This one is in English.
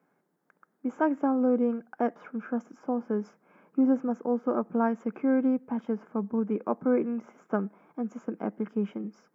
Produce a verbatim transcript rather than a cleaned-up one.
Besides downloading apps from trusted sources, users must also apply security patches for both the operating system and system applications.